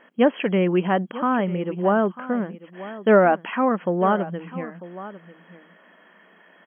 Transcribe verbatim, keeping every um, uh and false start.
Yesterday we had pie made of wild currants. There are a powerful lot of them here.